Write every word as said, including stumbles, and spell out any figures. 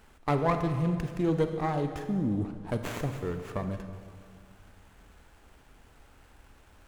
I wanted him to feel that I, too, had suffered from it.